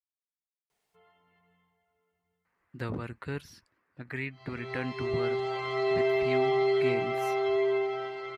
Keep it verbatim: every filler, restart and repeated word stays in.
The workers agreed to return to work with few gains.